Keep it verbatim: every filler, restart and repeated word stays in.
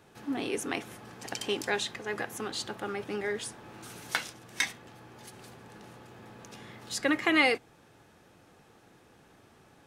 I'm going to use my a paintbrush because I've got so much stuff on my fingers. Just going to kind of